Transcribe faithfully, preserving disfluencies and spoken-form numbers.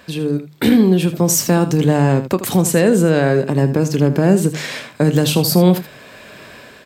Je, je pense faire de la pop française, à la base de la base, euh, de la chanson